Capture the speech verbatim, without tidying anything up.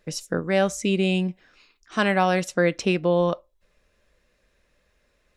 for rail seating, one hundred dollars for a table.